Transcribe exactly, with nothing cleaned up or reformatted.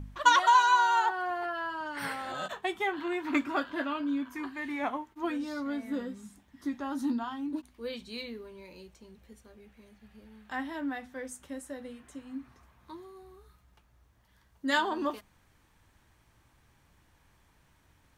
I can't believe I got that on a YouTube video. What year was this? two thousand nine? What did you do when you were eighteen to piss off your parents and Kayla? I had my first kiss at eighteen. Aww. Now I'm a